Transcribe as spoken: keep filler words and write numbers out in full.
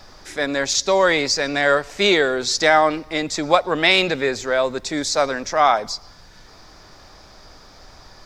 and their stories and their fears down into what remained of Israel, the two southern tribes.